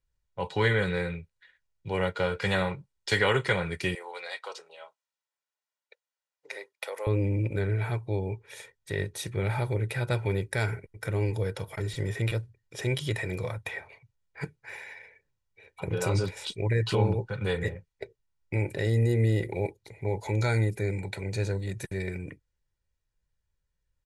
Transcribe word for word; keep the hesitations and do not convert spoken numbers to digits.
어, 보이면은 뭐랄까 그냥 되게 어렵게만 느끼고는 했거든요. 이게 결혼을 하고 이제 집을 하고 이렇게 하다 보니까 그런 거에 더 관심이 생겨 생기게 되는 것 같아요. 아, 네, 아무튼 아주 조- 좋은, 올해도 애, 네네. 음, A님이 뭐, 뭐 건강이든 뭐 경제적이든